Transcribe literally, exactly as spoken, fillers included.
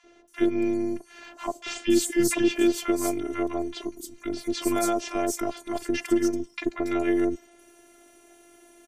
bin, hab, wie es üblich ist, wenn man, wenn man so, das in so einer Zeit nach, nach dem Studium gibt man in der Regel